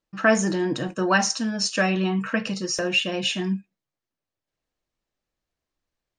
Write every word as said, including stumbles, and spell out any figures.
President of the Western Australian Cricket Association.